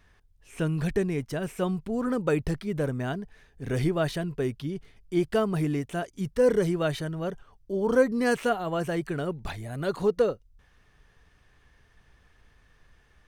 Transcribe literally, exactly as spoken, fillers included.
संघटनेच्या संपूर्ण बैठकीदरम्यान रहिवाशांपैकी एका महिलेचा इतर रहिवाशांवर ओरडण्याचा आवाज ऐकणं भयानक होतं.